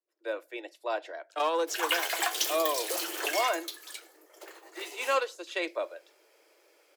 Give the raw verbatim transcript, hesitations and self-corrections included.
the Phoenix flytrap. Oh, let's hear that. Oh, for one, did you notice the shape of it?